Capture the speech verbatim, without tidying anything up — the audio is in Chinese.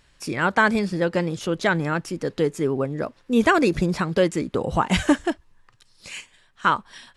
然后大天使就跟你说叫你要记得对自己温柔，你到底平常对自己多坏？好，